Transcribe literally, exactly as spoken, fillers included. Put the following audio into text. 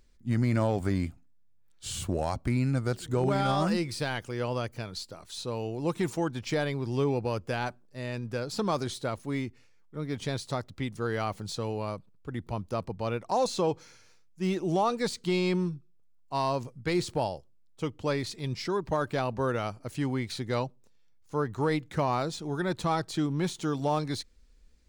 You mean all the swapping that's going well, on? Well, exactly, all that kind of stuff. So looking forward to chatting with Lou about that and uh, some other stuff. We, we don't get a chance to talk to Pete very often, so uh, pretty pumped up about it. Also, the longest game of baseball took place in Sherwood Park, Alberta, a few weeks ago for a great cause. We're going to talk to Mister Longest